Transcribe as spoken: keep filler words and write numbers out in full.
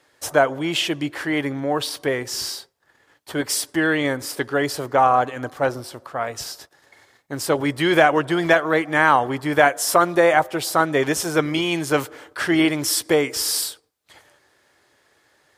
that we should be creating more space to experience the grace of God in the presence of Christ. And so we do that. We're doing that right now. We do that Sunday after Sunday. This is a means of creating space.